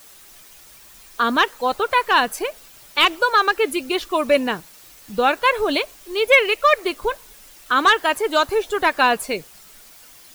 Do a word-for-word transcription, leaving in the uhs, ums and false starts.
আমার কত টাকা আছে একদম আমাকে জিজ্ঞেস করবেন না। দরকার হলে নিজের রেকর্ড দেখুন, আমার কাছে যথেষ্ট টাকা আছে।